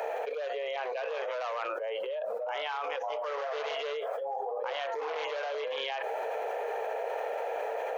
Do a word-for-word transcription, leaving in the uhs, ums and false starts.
ચાદર ચડાવવાનું થાય છે. અહીંયા અમે પીપળ ઉતરી જઈ અહીંયા ચૂંટણી ચડાવીને યાદ